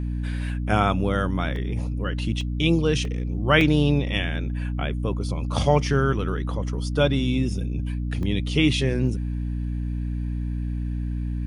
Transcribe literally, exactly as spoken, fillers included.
um, where my where I teach English and writing, and I focus on culture, literary cultural studies, and communications.